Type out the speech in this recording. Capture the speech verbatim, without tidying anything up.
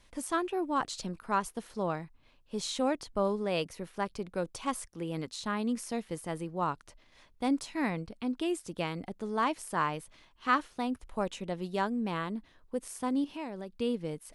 Cassandra watched him cross the floor. His short bow legs reflected grotesquely in its shining surface as he walked, then turned and gazed again at the life-size, half-length portrait of a young man with sunny hair like David's